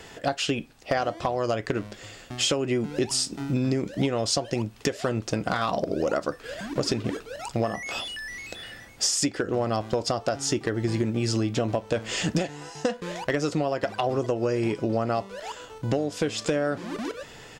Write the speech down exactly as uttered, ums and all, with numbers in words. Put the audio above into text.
actually had a power that I could have showed you it's new, you know, something different and ow, whatever. What's in here? One up. Secret one up. Well, it's not that secret because you can easily jump up there. I guess it's more like an out of the way one up. Bullfish there.